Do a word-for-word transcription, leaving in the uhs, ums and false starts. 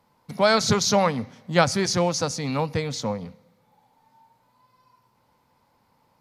Qual é o seu sonho? E às vezes eu ouço assim, não tenho sonho.